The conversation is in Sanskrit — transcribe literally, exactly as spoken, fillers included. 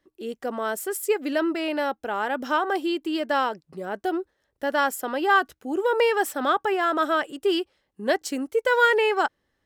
एकमासस्य विलम्बेन प्रारभामहीति यदा ज्ञातं तदा समयात् पूर्वमेव समापयामः इति न चिन्तितवान् एव।